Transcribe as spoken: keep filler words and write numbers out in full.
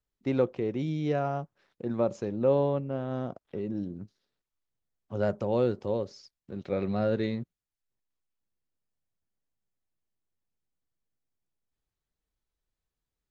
Di lo quería, el Barcelona, el, o sea, todos, todos, el Real Madrid.